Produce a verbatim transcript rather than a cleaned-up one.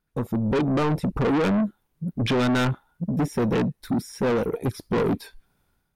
of a bug bounty program, Joanna decided to sell her exploit.